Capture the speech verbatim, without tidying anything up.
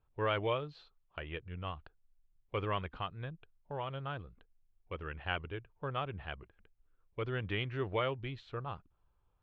Where I was, I yet knew not, whether on the continent or on an island, whether inhabited or not inhabited, whether in danger of wild beasts or not.